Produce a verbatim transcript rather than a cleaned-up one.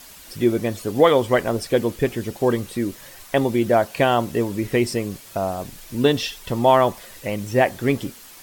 to do against the Royals. Right now, the scheduled pitchers, according to M L B dot com, they will be facing uh, Lynch tomorrow and Zach Greinke